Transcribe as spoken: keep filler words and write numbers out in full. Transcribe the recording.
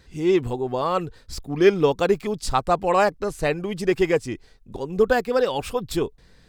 হে ভগবান! স্কুলের লকারে কেউ ছাতা পড়া একটা স্যান্ডউইচ রেখে গেছে। গন্ধটা একেবারে অসহ্য।